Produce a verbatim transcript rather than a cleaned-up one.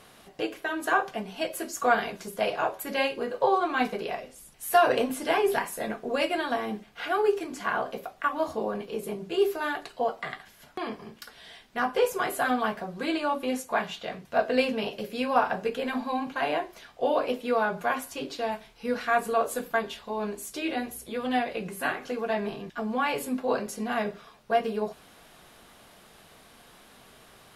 big thumbs up and hit subscribe to stay up to date with all of my videos. So in today's lesson, we're going to learn how we can tell if our horn is in B flat or F. Hmm. Now this might sound like a really obvious question, but believe me, if you are a beginner horn player or if you are a brass teacher who has lots of French horn students, you'll know exactly what I mean and why it's important to know whether your